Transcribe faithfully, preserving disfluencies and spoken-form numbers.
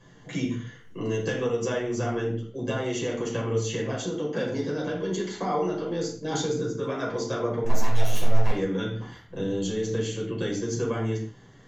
tego rodzaju zamęt udaje się jakoś tam rozsiewać, no to pewnie ten atak będzie trwał, natomiast nasza zdecydowana postawa pokazania, że szanujemy, że jesteś tutaj zdecydowanie